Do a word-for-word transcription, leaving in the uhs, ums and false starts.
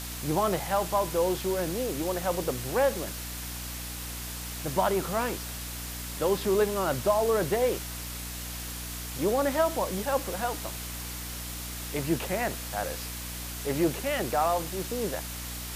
You want to help out those who are in need. You want to help out the brethren, the body of Christ, those who are living on a dollar a day. You want to help out. You help help them. If you can, that is. If you can, God obviously sees that.